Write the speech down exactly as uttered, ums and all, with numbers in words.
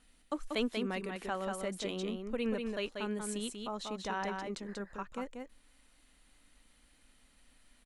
"Oh, thank, oh, thank you, my you, good, my good fellow," fellow said Jane, Jane putting, putting the plate, the plate on the seat while she dived, dived into her pocket. pocket.